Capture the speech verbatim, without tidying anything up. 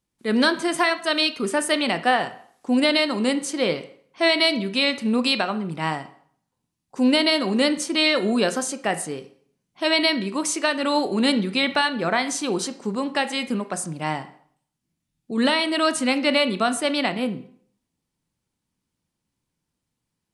랩넌트 사역자 및 교사 세미나가 국내는 오는 칠 일, 해외는 육 일 등록이 마감됩니다. 국내는 오는 칠 일 오후 여섯 시까지, 해외는 미국 시간으로 오는 육 일 밤 열한 시 오십구 분까지 등록받습니다. 온라인으로 진행되는 이번 세미나는